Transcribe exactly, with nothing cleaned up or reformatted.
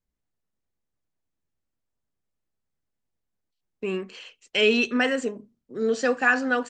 Sim. E, mas assim, no seu caso, não,